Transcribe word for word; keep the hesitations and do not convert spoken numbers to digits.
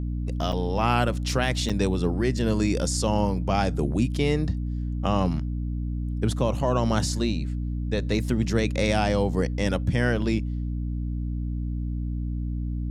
a lot of traction. There was originally a song by The Weeknd. Um, it was called Heart on My Sleeve that they threw Drake A I over, and apparently